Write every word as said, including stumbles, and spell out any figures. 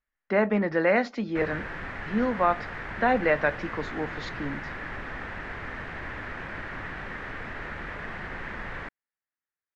Dêr binne de lêste jierren hiel wat deiblêdartikels oer ferskiend.